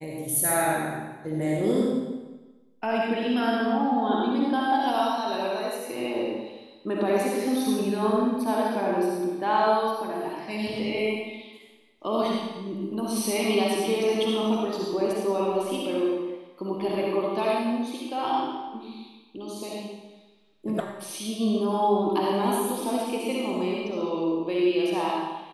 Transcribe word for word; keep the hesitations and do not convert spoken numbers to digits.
Eh, quizá el menú. Ay, prima, no, a mí me encanta la banda, la verdad es que me parece que es un subidón, ¿sabes? Para los invitados, para la gente. Ay, no sé, mira, si quieres hecho un mejor presupuesto o algo así, pero como que recortar en música, no sé. Mm, Sí, no. Además, tú sabes que es el momento, baby. O sea,